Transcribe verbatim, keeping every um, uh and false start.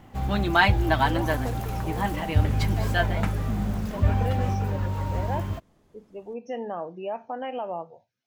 돈이 많이 든다고 안 한다더니 한 달에 엄청 비싸다. Distribuïts en nou, diàfana i lavabo.